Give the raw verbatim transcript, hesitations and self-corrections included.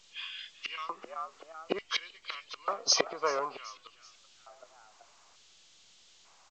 Bir an, ilk kredi kartımı sekiz ay önce aldım.